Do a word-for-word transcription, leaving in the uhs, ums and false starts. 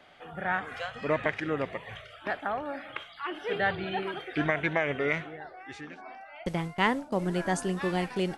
Beras. Berapa kilo dapat? Nggak tahu. Sudah di timbang-timbang gitu ya? Iya. Isinya. Sedangkan komunitas lingkungan Clean